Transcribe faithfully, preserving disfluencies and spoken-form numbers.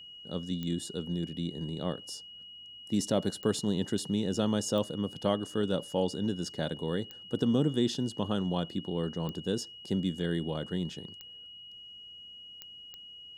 of the use of nudity in the arts. These topics personally interest me, as I myself am a photographer that falls into this category, but the motivations behind why people are drawn to this can be very wide-ranging.